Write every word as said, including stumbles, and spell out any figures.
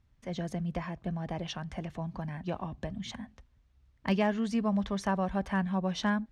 اجازه می دهد به مادرشان تلفن کنند یا آب بنوشند. اگر روزی با موتورسوارها تنها باشم،